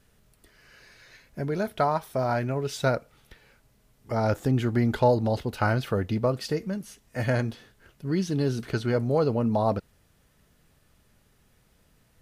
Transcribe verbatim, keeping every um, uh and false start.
And we left off, uh, I noticed that uh, things were being called multiple times for our debug statements, and the reason is because we have more than one mob.